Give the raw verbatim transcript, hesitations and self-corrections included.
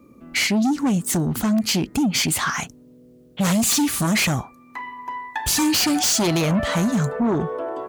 十一位祖方指定食材：兰溪佛手、天山雪莲培养物、